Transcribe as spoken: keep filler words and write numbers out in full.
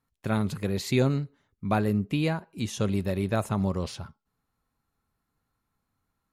transgresión, valentía y solidaridad amorosa.